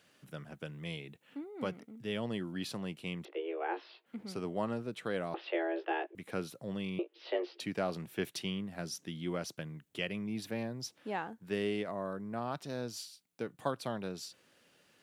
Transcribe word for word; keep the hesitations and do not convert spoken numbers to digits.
of them have been made, mm. but they only recently came to the U S. Mm-hmm. So the one of the trade-offs here is that because only since two thousand fifteen has the U S been getting these vans, yeah, they are not as, the parts aren't as